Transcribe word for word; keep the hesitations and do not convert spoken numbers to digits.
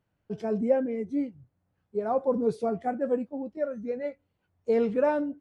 alcaldía de Medellín, liderado por nuestro alcalde Federico Gutiérrez, viene el gran